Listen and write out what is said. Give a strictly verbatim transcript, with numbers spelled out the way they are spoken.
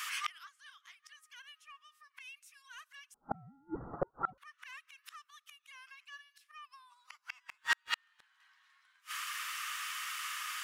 And also, I just got in trouble for being too loud. We're back in public again. I got in trouble.